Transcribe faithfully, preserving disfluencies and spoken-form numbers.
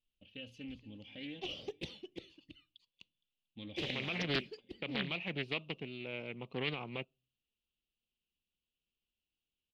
فيها سنة ملوحية طب ما ملوحية الملح بي... طب ما الملح بيظبط المكرونة عامة.